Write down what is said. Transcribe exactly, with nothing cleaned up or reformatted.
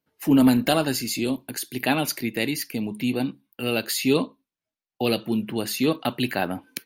Fonamentar la decisió explicant els criteris que motiven l'elecció o la puntuació aplicada.